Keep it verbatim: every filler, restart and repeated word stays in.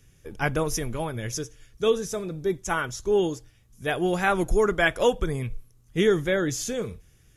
I don't see them going there. It's just those are some of the big-time schools that will have a quarterback opening here very soon.